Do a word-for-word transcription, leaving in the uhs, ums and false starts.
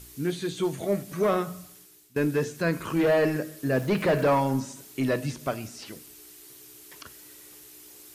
ne se sauveront point d'un destin cruel, la décadence et la disparition.